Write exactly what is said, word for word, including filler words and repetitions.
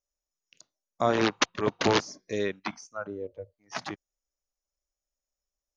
I would propose a dictionary at a institute.